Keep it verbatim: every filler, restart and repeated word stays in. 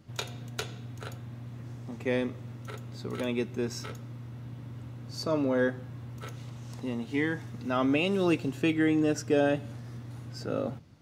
Okay, so we're going to get this somewhere in here. Now I'm manually configuring this guy, so